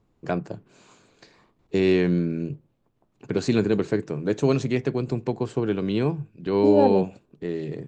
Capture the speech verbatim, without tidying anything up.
Me encanta. Em, pero sí, lo entiendo perfecto. De hecho, bueno, si quieres te cuento un poco sobre lo mío. Sí, dale. Yo eh,